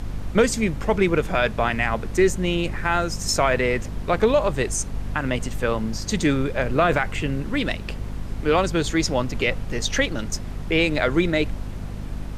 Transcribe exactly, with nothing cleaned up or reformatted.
Most of you probably would have heard by now, but Disney has decided, like a lot of its animated films, to do a live-action remake. Mulan's most recent one to get this treatment, being a remake